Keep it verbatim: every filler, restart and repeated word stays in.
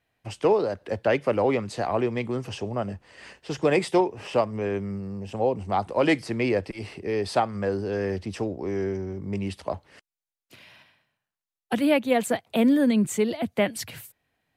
forstået, at, at der ikke var lovhjemmel til at aflive mink uden for zonerne, så skulle han ikke stå som, øh, som ordensmagt og legitimere det øh, sammen med øh, de to øh, ministre. Og det her giver altså anledning til, at Dansk